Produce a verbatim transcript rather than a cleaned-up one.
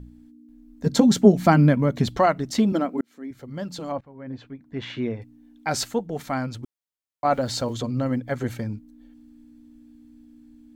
The TalkSport Fan Network is proudly teaming up with Free for Mental Health Awareness Week this year. As football fans, we pride ourselves on knowing everything.